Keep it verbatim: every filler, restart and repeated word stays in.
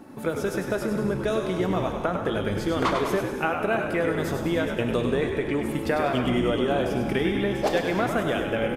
Los franceses está haciendo un mercado que llama bastante la atención. Al parecer, atrás quedaron esos días en donde este club fichaba individualidades increíbles, ya que más allá de haber